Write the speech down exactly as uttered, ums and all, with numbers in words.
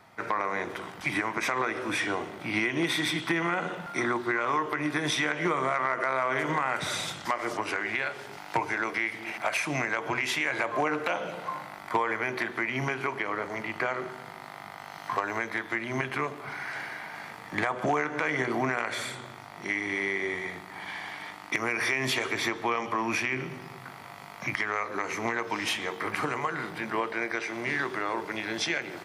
el Parlamento y se va a empezar la discusión. Y en ese sistema el operador penitenciario agarra cada vez más, más responsabilidad, porque lo que asume la policía es la puerta, probablemente el perímetro, que ahora es militar, probablemente el perímetro, la puerta y algunas eh, emergencias que se puedan producir y que lo, lo asume la policía. Pero todo lo demás lo va a tener que asumir el operador penitenciario.